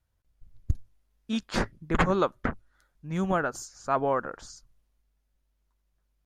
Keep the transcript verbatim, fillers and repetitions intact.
Each developed numerous suborders.